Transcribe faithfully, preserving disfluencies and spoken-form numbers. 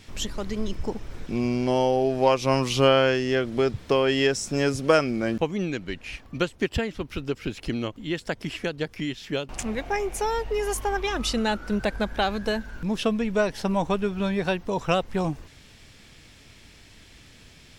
przy chodniku? No uważam, że jakby to jest niezbędne. Powinny być. Bezpieczeństwo przede wszystkim. No. Jest taki świat, jaki jest świat. Wie pani co? Nie zastanawiałam się nad tym tak naprawdę. Muszą być, bo jak samochody będą jechać, po ochlapią.